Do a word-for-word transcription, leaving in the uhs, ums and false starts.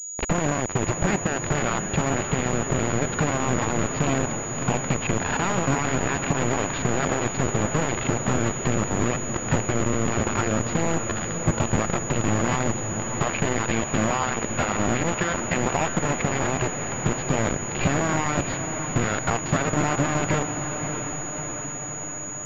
It's a pretty bad trade-off to understand what's going on behind the scenes. I'll teach you how the model actually works, so that way it's something that breaks, you'll understand what has been going on behind the scenes. We'll talk about updating the lines. I'll show you how to use the live uh, manager, and we're also going to show you how to install camera lights outside of the mod manager.